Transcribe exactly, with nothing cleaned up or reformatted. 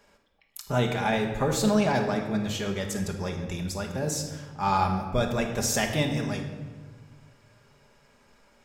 like, I personally, I like when the show gets into blatant themes like this. Um, but like the second it like